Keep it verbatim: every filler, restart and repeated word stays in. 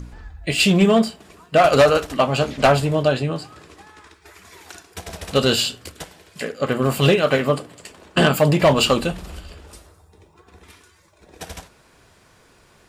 Ik zie niemand. Daar, daar, daar, laat maar zijn. Daar is niemand, daar is niemand. Dat is... Oké, we worden van links... Oké, want... Van die kant beschoten.